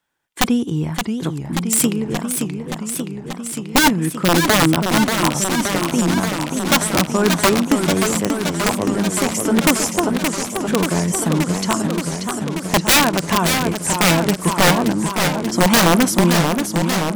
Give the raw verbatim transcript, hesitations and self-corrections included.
För det är, för det är drottning Silvia, Silvia, Silvia, Silvia. Hur kunde denna fantastiska kvinna fastna för babyfacer Karl den sextonde Gustav, frågar Sunday Times. Det där var tarvligt, svarade kokalen, som hennes med